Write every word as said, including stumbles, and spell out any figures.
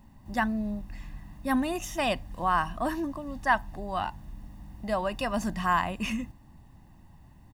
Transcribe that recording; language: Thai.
ยังยังไม่เสร็จว่ะเอ้ยมึงก็รู้จักกูอะเดี๋ยวไว้เก็บวันสุดท้าย